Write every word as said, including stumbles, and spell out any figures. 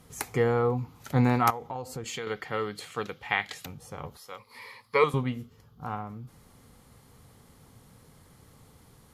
Let's go. And then I'll also show the codes for the packs themselves. So those will be um,